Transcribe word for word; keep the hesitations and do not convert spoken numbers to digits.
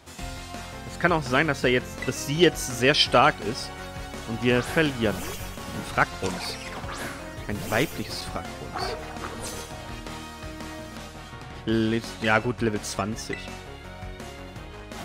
Es kann auch sein, dass er jetzt, dass sie jetzt sehr stark ist und wir verlieren. Ein Frackbons. Ein weibliches Frackbons. Ja gut, Level zwanzig.